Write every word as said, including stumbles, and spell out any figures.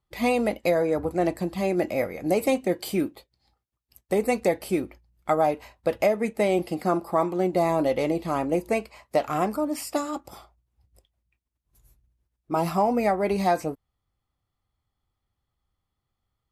containment area within a containment area. And they think they're cute. They think they're cute. All right. But everything can come crumbling down at any time. They think that I'm going to stop. My homie already has a